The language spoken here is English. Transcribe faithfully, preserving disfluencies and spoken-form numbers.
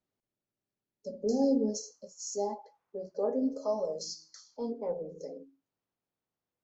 The boy was exact regarding colors and everything.